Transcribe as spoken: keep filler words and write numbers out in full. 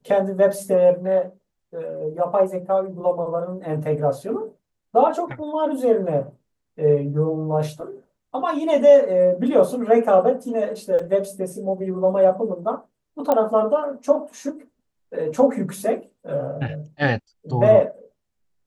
kendi web sitelerine e, yapay zeka uygulamalarının entegrasyonu. Daha çok bunlar üzerine e, yoğunlaştım. Ama yine de e, biliyorsun rekabet yine işte web sitesi, mobil uygulama yapımında bu taraflarda çok düşük, e, çok yüksek. E, Evet, doğru. Ve